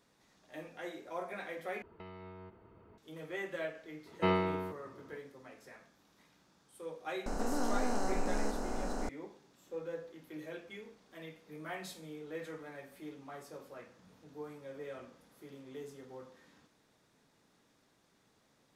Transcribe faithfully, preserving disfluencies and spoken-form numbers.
And I organize, I tried in a way that it helped me for preparing for my exam. So I just try to bring that experience to you so that it will help you, and it reminds me later when I feel myself like going away or feeling lazy about